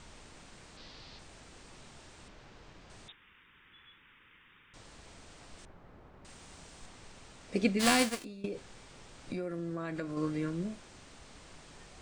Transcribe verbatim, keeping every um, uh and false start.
Peki Dilay da iyi yorumlarda bulunuyor mu?